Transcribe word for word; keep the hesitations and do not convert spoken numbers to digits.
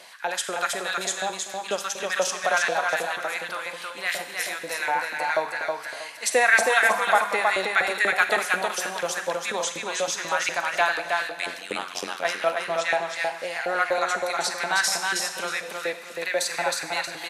a la explotación del mismo, los dos primeros son para la elaboración del proyecto y la ejecución de la obra. Este resto forma parte del paquete de catorce centros deportivos incluidos en Madrid Capital veintiuno, una trayectoria a lo largo de las últimas semanas y dentro de tres semanas también